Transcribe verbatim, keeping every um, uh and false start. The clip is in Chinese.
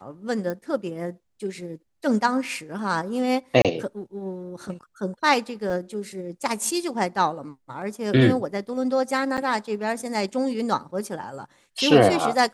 问的特别就是正当时哈，因为哎，很我很很快这个就是假期就快到了嘛，而且因为嗯，我在多伦多加拿大这边儿现在终于暖和起来了，所以我是啊，确实在